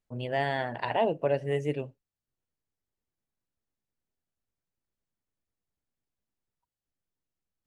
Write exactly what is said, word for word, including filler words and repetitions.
comida árabe, por así decirlo.